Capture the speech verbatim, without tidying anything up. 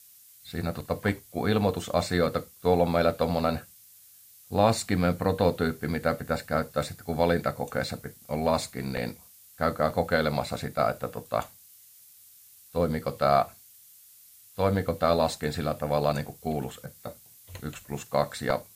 Siinä tota pikku ilmoitusasioita. Tuolla on meillä tommonen laskimen prototyyppi, mitä pitäisi käyttää sitten kun valintakokeessa on laskin, niin käykää kokeilemassa sitä, että tota, toimiko tämä toimiko tää laskin sillä tavalla niin kuin kuuluisi, että yksi plus kaksi ja